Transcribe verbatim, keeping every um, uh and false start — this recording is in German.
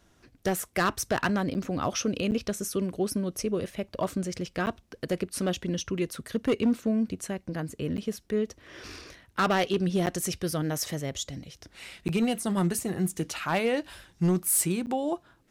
Das gab es bei anderen Impfungen auch schon ähnlich, dass es so einen großen Nocebo-Effekt offensichtlich gab. Da gibt es zum Beispiel eine Studie zur Grippeimpfung, die zeigt ein ganz ähnliches Bild. Aber eben hier hat es sich besonders verselbstständigt. Wir gehen jetzt noch mal ein bisschen ins Detail. Nocebo,